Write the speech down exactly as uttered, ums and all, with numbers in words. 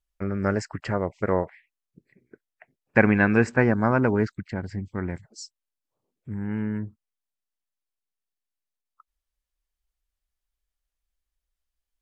no, no la escuchaba, pero terminando esta llamada la voy a escuchar sin problemas. Mm,